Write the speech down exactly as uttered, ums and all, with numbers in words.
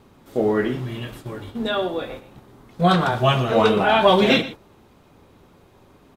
forty. We made it forty. No way. One lap. One lap. One lap. Well, we did.